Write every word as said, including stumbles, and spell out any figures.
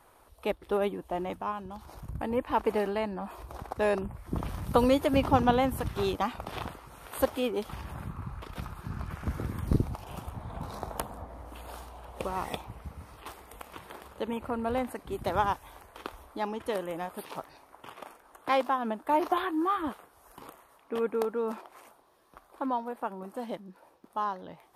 เก็บตัวอยู่แต่ในบ้านเนาะวันนี้พาไปเดินเล่นเนาะเดินตรงนี้จะมีคนมาเล่นสกีนะสกีดิว้ายจะมีคนมาเล่นสกีแต่ว่ายังไม่เจอเลยนะทุกคนใกล้บ้านมันใกล้บ้านมากดูดูดูถ้ามองไปฝั่งนู้นจะเห็นบ้านเลย